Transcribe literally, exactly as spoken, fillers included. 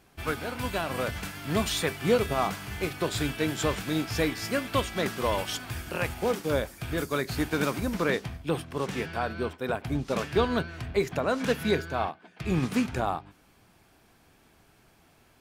En primer lugar, no se pierda estos intensos mil seiscientos metros. Recuerde, miércoles siete de noviembre, los propietarios de la quinta región estarán de fiesta. Invita